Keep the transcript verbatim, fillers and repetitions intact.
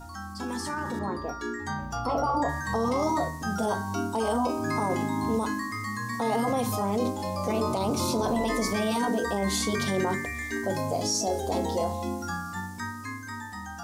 So I'm gonna start out with the blanket. I owe all the, I owe, um, my, I owe my friend great thanks. She let me make this video and she came up with this, so thank you.